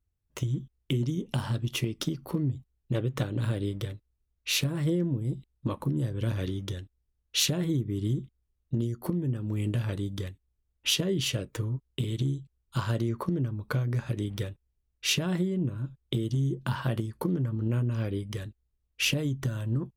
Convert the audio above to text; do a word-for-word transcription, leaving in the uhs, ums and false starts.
eri aha bicweka ikumi na bitaano ahari igana, shaaha emwe makumi abiri ahari igana, shaaha ibiri ni ikumi na mwenda ahari igana, shaaha ishatu eri ahari ikumi na mukaaga ahari igana, shaaha ina eri ahari ikumi na munaana ahari igana, shaaha itaano